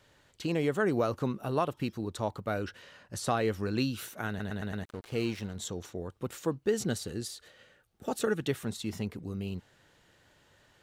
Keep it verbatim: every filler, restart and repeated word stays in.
Tina, you're very welcome. A lot of people will talk about a sigh of relief and an, an, an occasion and so forth. But for businesses, what sort of a difference do you think it will mean?